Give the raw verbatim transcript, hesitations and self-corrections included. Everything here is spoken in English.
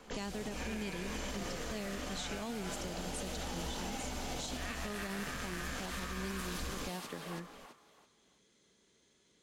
gathered up her knitting, and declared, as she always did on such occasions, she could go round the corner without having anyone to look after her.